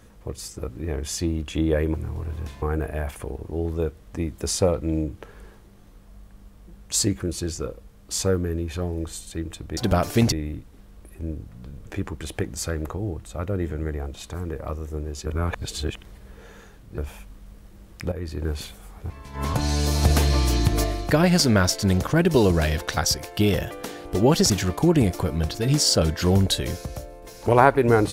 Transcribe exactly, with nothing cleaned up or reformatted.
What's the, you know, C, G, A, I don't know what it is, minor F, or all the, the, the certain sequences that so many songs seem to be. It's about vintage. In, people just pick the same chords. I don't even really understand it, other than there's an architecture of laziness. Guy has amassed an incredible array of classic gear, but what is his recording equipment that he's so drawn to? Well, I have been around